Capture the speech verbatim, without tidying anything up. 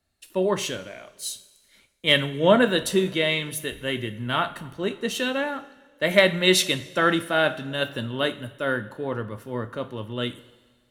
four shutouts. In one of the two games that they did not complete the shutout, they had Michigan thirty-five to nothing late in the third quarter before a couple of late